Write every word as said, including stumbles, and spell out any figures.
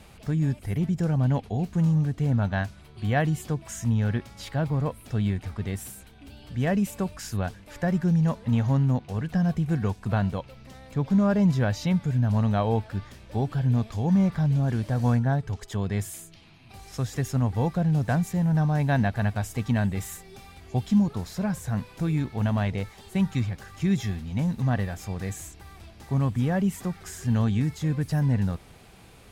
というテレビドラマのオープニングテーマがビアリストックスによる近頃という曲です。ビアリストックスはふたり組の日本のオルタナティブロックバンド。曲のアレンジはシンプルなものが多く、ボーカルの透明感のある歌声が特徴です。そしてそのボーカルの男性の名前がなかなか素敵なんです。沖本空さんというお名前でせんきゅうひゃくきゅうじゅうにねん生まれだそうです。このビアリストックスの YouTube チャンネルの